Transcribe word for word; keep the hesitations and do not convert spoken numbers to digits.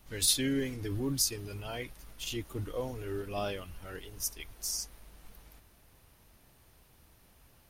Pursuing the woods in the night, she could only rely on her instincts.